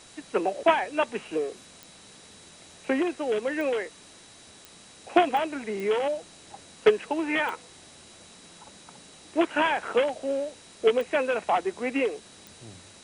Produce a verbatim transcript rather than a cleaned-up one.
你怎么坏？那不行。所以因此我们认为矿房的理由很抽象，不太合乎我们现在的法律规定。